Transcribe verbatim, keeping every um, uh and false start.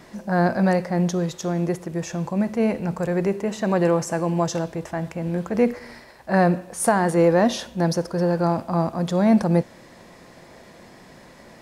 American Jewish Joint Distribution Committee-nak a rövidítése, Magyarországon Mazs alapítványként működik. Száz éves nemzetközileg a, a, a Joint, amit